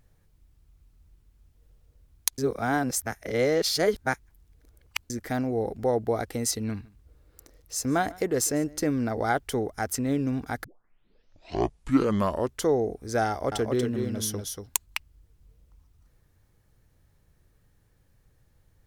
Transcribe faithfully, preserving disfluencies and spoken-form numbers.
So ansta eh shaipa zikan wo bobo akansi num sma edo sentem na wato atenanum aka apia na oto za otodo num no so